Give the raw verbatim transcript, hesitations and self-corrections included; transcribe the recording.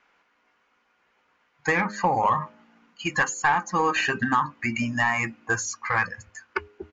Therefore, Kitasato should not be denied this credit.